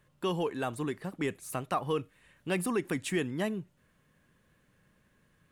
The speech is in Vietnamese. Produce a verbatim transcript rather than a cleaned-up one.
cơ hội làm du lịch khác biệt, sáng tạo hơn. Ngành du lịch phải chuyển nhanh